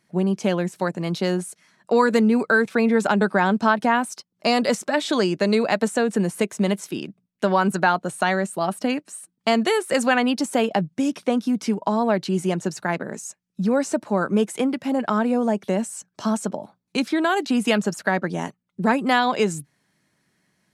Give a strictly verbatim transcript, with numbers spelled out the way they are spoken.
Winnie Taylor's Fourth and Inches, or the new Earth Rangers Underground podcast, and especially the new episodes in the Six Minutes feed, the ones about the Cyrus Lost tapes. And this is when I need to say a big thank you to all our G Z M subscribers. Your support makes independent audio like this possible. If you're not a G Z M subscriber yet, right now is